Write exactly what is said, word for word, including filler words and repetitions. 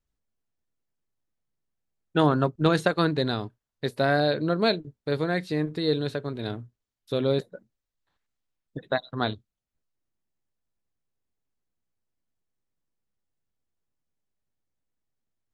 No, no, no está condenado. Está normal. Pues fue un accidente y él no está condenado. Solo está, está normal.